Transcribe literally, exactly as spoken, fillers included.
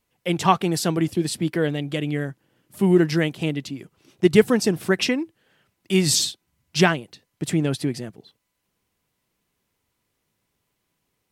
and talking to somebody through the speaker and then getting your food or drink handed to you. The difference in friction is giant between those two examples.